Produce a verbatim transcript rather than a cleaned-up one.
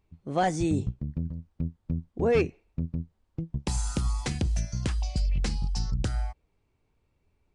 Vas-y. Oui.